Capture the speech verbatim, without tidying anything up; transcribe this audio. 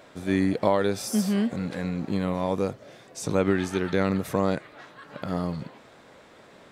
The artists mm-hmm. and, and, you know, all the celebrities that are down in the front. Um,